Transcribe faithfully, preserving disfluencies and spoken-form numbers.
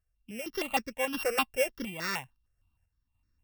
நீச்சல் கத்துக்கோன்னு சொன்னா கேக்குறியா?